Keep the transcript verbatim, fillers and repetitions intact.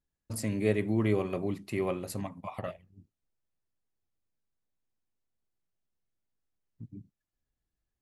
سنجاري بوري ولا بولتي ولا سمك بحر؟